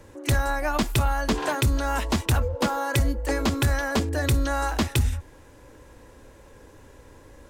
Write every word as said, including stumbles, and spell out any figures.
Te haga falta nada, aparentemente nada.